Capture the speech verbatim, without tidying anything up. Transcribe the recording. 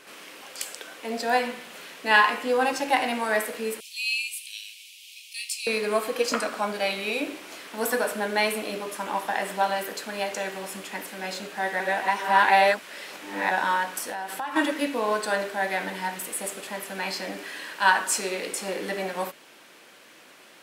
Enjoy. Now, if you want to check out any more recipes, please go to the raw food kitchen dot com dot A U. I've also got some amazing ebooks on offer, as well as a twenty-eight day Rules and Transformation program. I have uh, five hundred people join the program and have a successful transformation uh, to, to living the raw